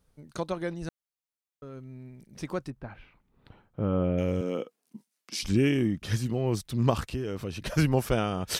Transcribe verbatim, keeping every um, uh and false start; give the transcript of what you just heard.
quand tu organises un... Euh, c'est quoi tes tâches? euh... Je l'ai quasiment tout marqué. Enfin, j'ai quasiment fait un,